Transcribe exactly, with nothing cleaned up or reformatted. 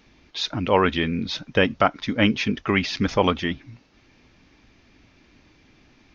and origins date back to ancient Greece mythology.